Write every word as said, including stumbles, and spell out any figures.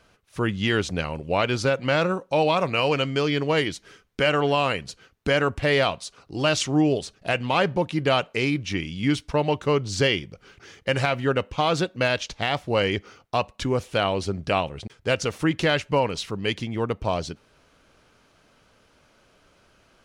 for years now. And why does that matter? Oh, I don't know, in a million ways. Better lines, better payouts, less rules. At my bookie dot a g, use promo code ZABE and have your deposit matched halfway up to one thousand dollars. That's a free cash bonus for making your deposit.